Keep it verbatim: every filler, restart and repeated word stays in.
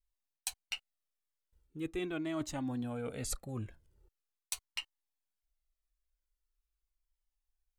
Nyithindo ne ochamo nyoyo e skul.